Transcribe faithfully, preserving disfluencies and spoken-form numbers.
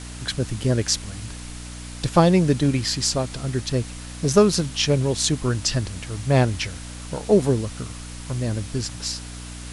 Smith again explained, defining the duties he sought to undertake as those of general superintendent or manager or overlooker or man of business.